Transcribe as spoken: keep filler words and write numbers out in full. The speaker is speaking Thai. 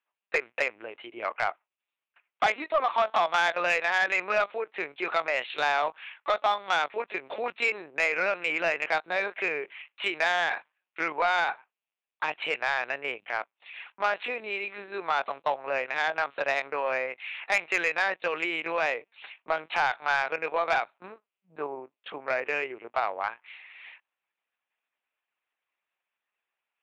เต็มๆเลยทีเดียวครับไปที่ตัวละครต่อมากันเลยนะฮะในเมื่อพูดถึงกิลกาเมชแล้วก็ต้องมาพูดถึงคู่จิ้นในเรื่องนี้เลยนะครับนั่นก็คือทีน่าหรือว่าอาเทนานั่นเองครับมาชื่อนี้นี่ก็คือมาตรงๆเลยนะฮะนำแสดงโดยแองเจลิน่าโจลี่ด้วยบางฉากมาก็นึกว่าแบบดูทูมไรเดอร์อยู่หรือเปล่าวะ